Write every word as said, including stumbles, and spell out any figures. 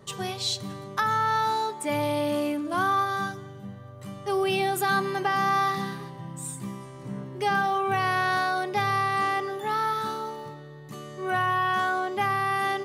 Wish all day long. The wheels on the bus go round and round, round and